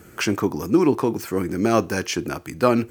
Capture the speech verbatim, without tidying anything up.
Kugel, a noodle kugel, throwing them out, that should not be done.